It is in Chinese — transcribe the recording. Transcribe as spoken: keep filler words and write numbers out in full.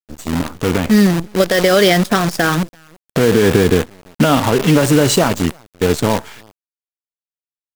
击嘛，对不对？嗯，我的榴莲创伤。对对对对，那好，应该是在下集的时候。